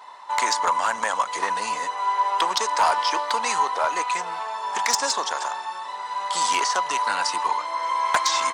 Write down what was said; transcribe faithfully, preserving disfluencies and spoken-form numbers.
कि इस ब्रह्मांड में हम अकेले नहीं हैं, तो मुझे ताज्जुब तो नहीं होता, लेकिन फिर किसने सोचा था कि ये सब देखना नसीब होगा। अच्छी